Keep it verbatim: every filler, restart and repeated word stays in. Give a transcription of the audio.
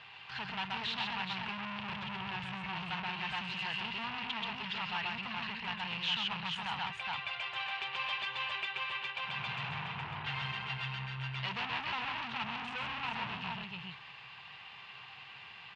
خدمت شما برای دسترسی مجدد خبری در خدمت شما هستم. ادامه